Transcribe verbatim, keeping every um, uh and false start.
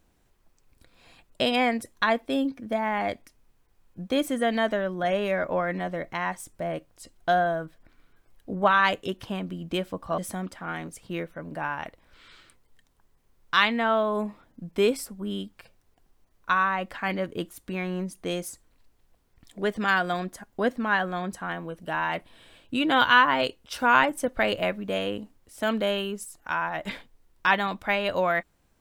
And I think that this is another layer or another aspect of why it can be difficult to sometimes hear from God. I know this week I kind of experienced this with my alone t- with my alone time with God. You know, I try to pray every day. Some days I I don't pray, or